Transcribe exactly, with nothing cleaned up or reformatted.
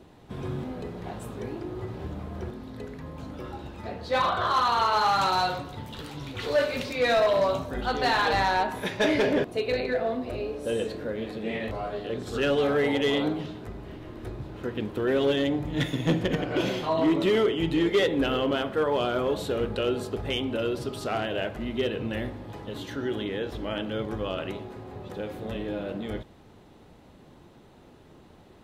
That's three. Good job. Look at you, a badass. Take it at your own pace. That is crazy. Exhilarating. Freaking thrilling. you do you do get numb after a while, so it does the pain does subside after you get in there. It truly is mind over body. It's definitely a new experience.